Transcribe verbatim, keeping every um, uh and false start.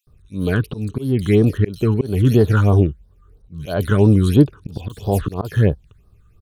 میں تم کو یہ گیم کھیلتے ہوئے نہیں دیکھ رہا ہوں۔ بیک گراؤنڈ میوزک بہت خوفناک ہے۔